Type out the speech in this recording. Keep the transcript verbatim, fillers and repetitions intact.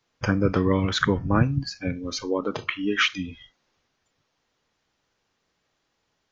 attended the Royal School of Mines and was awarded a P H D.